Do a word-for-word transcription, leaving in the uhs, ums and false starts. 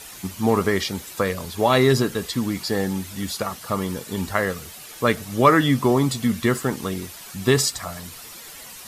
motivation fails? Why is it that two weeks in you stop coming entirely? Like, what are you going to do differently this time